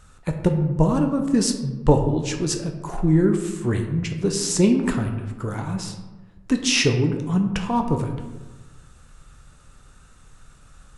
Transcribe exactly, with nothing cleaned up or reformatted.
At the bottom of this bulge was a queer fringe of the same kind of grass that showed on top of it.